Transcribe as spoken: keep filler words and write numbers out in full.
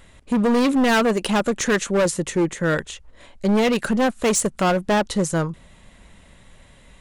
He believed now that the Catholic Church was the true church, and yet he could not face the thought of baptism.